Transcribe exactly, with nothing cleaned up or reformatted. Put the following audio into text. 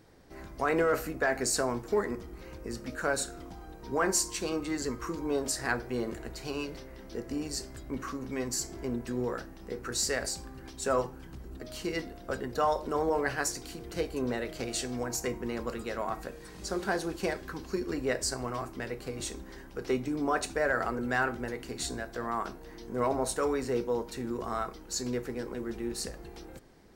Why neurofeedback is so important is because once changes, improvements have been attained, that these improvements endure, they persist. So a kid, an adult, no longer has to keep taking medication once they've been able to get off it. Sometimes we can't completely get someone off medication, but they do much better on the amount of medication that they're on. And they're almost always able to uh, significantly reduce it.